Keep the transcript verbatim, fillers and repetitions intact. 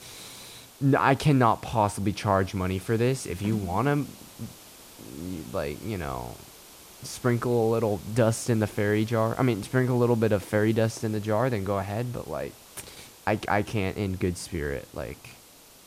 I cannot possibly charge money for this. If you want to, like, you know, sprinkle a little dust in the fairy jar, I mean, sprinkle a little bit of fairy dust in the jar, then go ahead. But, like, I, I can't in good spirit, like,